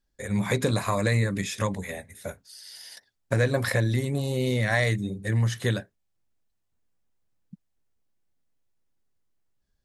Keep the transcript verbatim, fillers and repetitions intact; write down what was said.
المحيط اللي حواليا بيشربه يعني ف... فده اللي مخليني عادي. إيه المشكلة؟